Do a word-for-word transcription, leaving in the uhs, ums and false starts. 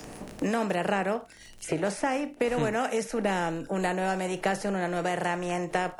Nombre raro, sí los hay, pero bueno, es una, una nueva medicación, una nueva herramienta